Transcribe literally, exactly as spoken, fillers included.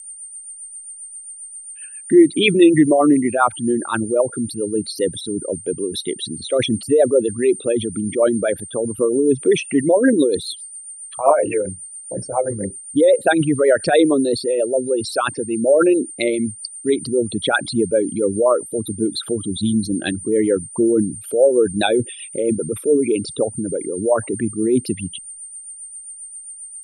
Good evening, good morning, good afternoon, and welcome to the latest episode of Biblioscapes and Discussion. Today I've got the great pleasure of being joined by photographer Lewis Bush. Good morning, Lewis. Hi, Ewan. Thanks for having me. Yeah, thank you for your time on this uh, lovely Saturday morning. Um, great to be able to chat to you about your work, photo books, photo zines, and, and where you're going forward now. Um, but before we get into talking about your work, it'd be great if you